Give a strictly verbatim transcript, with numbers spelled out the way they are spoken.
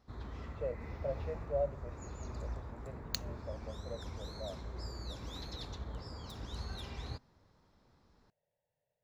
Cioè, tra cento anni questi criteri di cui stanno ancora più formati.